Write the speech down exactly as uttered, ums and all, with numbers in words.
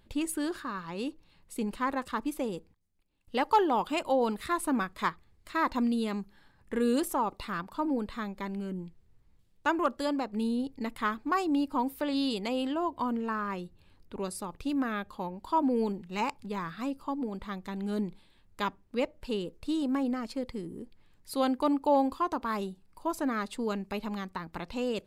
ที่ซื้อขายสินค้าราคาพิเศษแล้วก็หลอกให้โอนค่าสมัครค่ะค่าธรรมเนียมหรือสอบถามข้อมูลทางการเงินตำรวจเตือนแบบนี้นะคะไม่มีของฟรีในโลกออนไลน์ตรวจสอบที่มาของข้อมูลและอย่าให้ข้อมูลทางการเงินกับเว็บเพจที่ไม่น่าเชื่อถือส่วนกลโกงข้อต่อไปโฆษณาชวนไปทำงานต่างประเทศ